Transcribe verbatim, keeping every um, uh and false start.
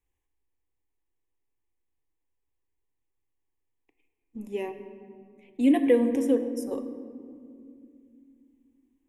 Ya. Y una pregunta sobre eso.